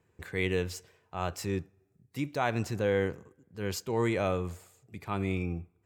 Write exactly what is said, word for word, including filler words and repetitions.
creatives uh, to deep dive into their their story of becoming